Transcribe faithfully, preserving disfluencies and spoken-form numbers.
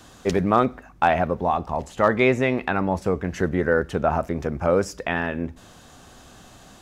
David Monk. I have a blog called Stargazing, and I'm also a contributor to the Huffington Post. And